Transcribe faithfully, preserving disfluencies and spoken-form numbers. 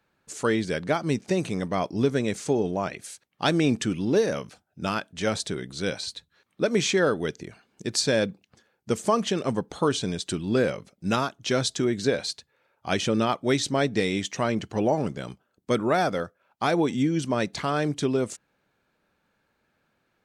phrase that got me thinking about living a full life. I mean to live, not just to exist. Let me share it with you. It said, "The function of a person is to live, not just to exist. I shall not waste my days trying to prolong them, but rather I will use my time to live."